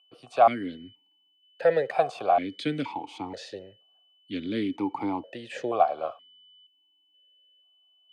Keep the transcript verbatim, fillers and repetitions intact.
一家人，他们看起来真的好伤心，眼泪都快要滴出来了。